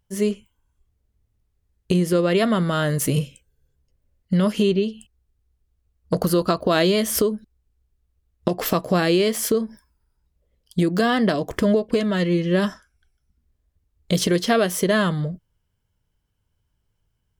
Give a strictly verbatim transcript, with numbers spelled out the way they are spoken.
Eizooba ry'amamanzi, Nohiri, okuzooka kwa Yesu, okufa kwa Yesu, Uganda okutunga okwemalirira, ekiro ky'abasiraamu,